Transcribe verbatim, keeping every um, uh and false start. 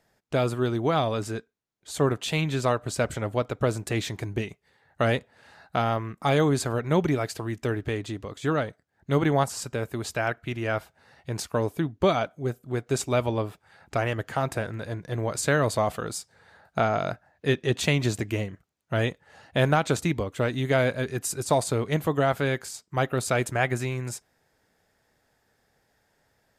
does really well is it sort of changes our perception of what the presentation can be, right? Um, I always have heard, nobody likes to read thirty-page ebooks. You're right. Nobody wants to sit there through a static P D F and scroll through. But with, with this level of dynamic content and, and, and what Seros offers, uh, it, it changes the game, right? And not just ebooks, right? You got it's it's also infographics, microsites, magazines.